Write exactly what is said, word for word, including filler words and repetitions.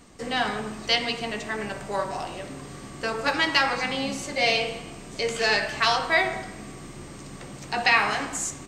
Known, then we can determine the pour volume. The equipment that we're going to use today is a caliper, a balance,